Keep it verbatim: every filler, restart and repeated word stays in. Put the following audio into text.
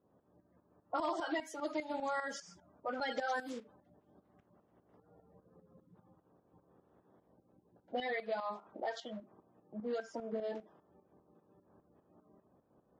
Oh, that makes it look even worse. What have I done? There we go. That should do us some good.